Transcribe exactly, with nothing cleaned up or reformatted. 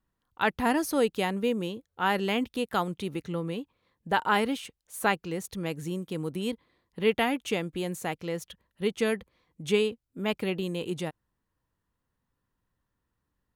اٹھارہ سو اکیانوے میں آئرلینڈ کے کاؤنٹی وکلو میں دی آئرش سائیکلسٹ میگزین کے مدیر ریٹائرڈ چیمپئن سائیکلسٹ رچرڈ جے میکریڈی نے ایجاد